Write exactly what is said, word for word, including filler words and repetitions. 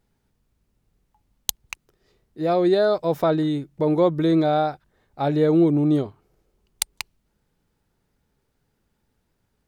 Yau ye ofali kponggo blenga aliangu nunio.